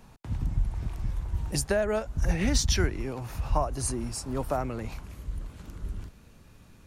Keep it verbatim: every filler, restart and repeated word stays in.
Is there a, a history of heart disease in your family?